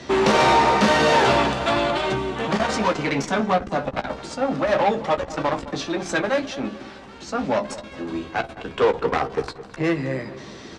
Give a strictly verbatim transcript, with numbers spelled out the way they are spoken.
Actually, what you're getting so worked up about? So we're all products of artificial insemination. So what? Do we have to talk about this? Yeah, yeah.